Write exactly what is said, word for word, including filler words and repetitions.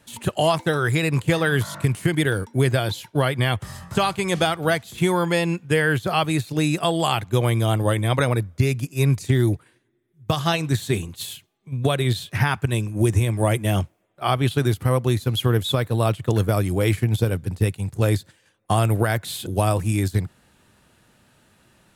author, Hidden Killers contributor with us right now, talking about Rex Heuermann. There's obviously a lot going on right now, but I want to dig into behind the scenes, what is happening with him right now. Obviously, there's probably some sort of psychological evaluations that have been taking place on Rex while he is in